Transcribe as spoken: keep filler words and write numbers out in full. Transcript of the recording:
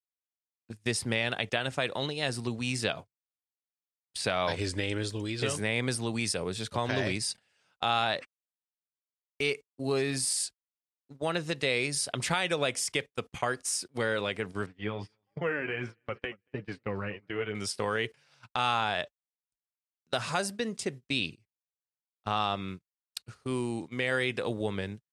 this man identified only as Luizo. So uh, his name is Luizo? His name is Luizo. Let's just call okay. him Luis. Uh, it was one of the days. I'm trying to like skip the parts where like it reveals where it is, but they, they just go right into it in the story. Uh, the husband to be, um, who married a woman